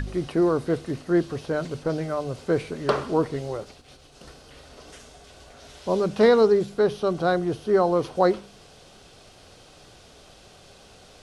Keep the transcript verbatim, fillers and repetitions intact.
fifty-two or fifty-three percent, depending on the fish that you're working with. On the tail of these fish, sometimes you see all this white